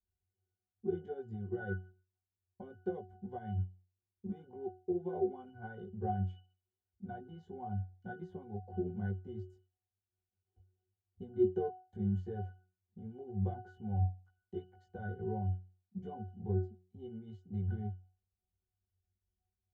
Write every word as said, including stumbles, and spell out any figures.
wey just dey ripe on top vine wey grow over one high branch. Na dis one na dis one go cool my taste. Him dey talk to himself. He move back small, take style run, jump but he miss the grain.